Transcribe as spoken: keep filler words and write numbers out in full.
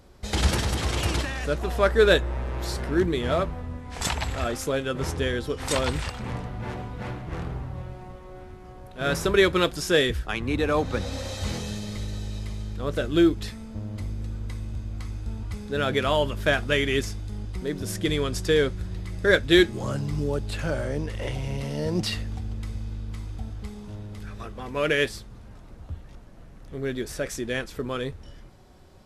Is that the fucker that screwed me up? Oh, he slid down the stairs. What fun. Uh, somebody open up the safe. I need it open. I want that loot. Then I'll get all the fat ladies. Maybe the skinny ones too. Hurry up, dude. One more turn and... I want my monies. I'm gonna do a sexy dance for money.